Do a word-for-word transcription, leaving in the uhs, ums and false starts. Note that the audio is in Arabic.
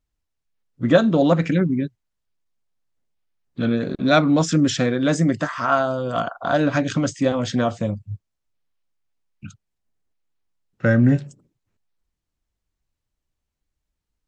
بجد والله بكلمك بجد. يعني اللاعب المصري مش هي... لازم يرتاح اقل حاجه خمس ايام عشان يعرف يلعب. فاهمني؟